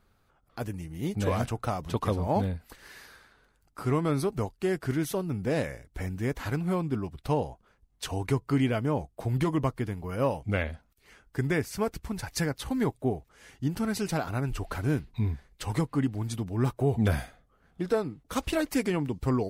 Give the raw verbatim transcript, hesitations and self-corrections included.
아드님이, 네. 조, 조카분께서. 조카분, 네. 그러면서 몇 개의 글을 썼는데 밴드의 다른 회원들로부터 저격글이라며 공격을 받게 된 거예요. 네. 근데 스마트폰 자체가 처음이었고 인터넷을 잘 안 하는 조카는 음. 저격글이 뭔지도 몰랐고 네. 일단 카피라이트의 개념도 별로